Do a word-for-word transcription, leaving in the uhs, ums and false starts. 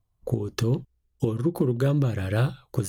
Kuuto oru rurikuruga Mbarara kuza